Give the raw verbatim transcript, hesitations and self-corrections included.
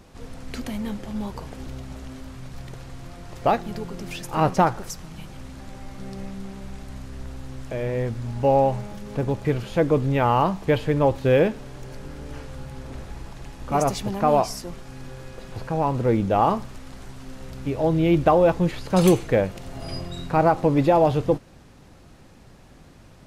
Tutaj nam pomogą. Tak? Niedługo to wszystko A, tak. wspomnienie. Yy, bo tego pierwszego dnia, pierwszej nocy Kara Jesteśmy spotkała, na miejscu. spotkała androida i on jej dał jakąś wskazówkę. Kara powiedziała, że to